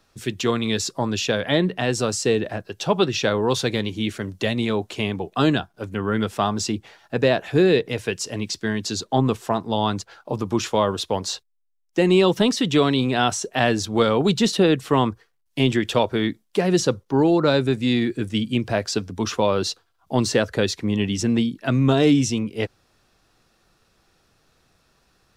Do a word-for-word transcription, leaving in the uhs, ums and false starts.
for joining us on the show. And as I said at the top of the show, we're also going to hear from Danielle Campbell, owner of Narooma Pharmacy, about her efforts and experiences on the front lines of the bushfire response. Danielle, thanks for joining us as well. We just heard from Andrew Topp, who gave us a broad overview of the impacts of the bushfires on South Coast communities and the amazing efforts